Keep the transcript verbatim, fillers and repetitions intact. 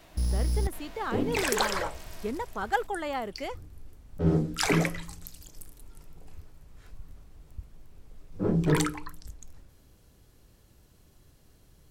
தரிசன சீட்டு ஐநூறு ரூபாயா? என்ன பகல் கொள்ளையா இருக்கு?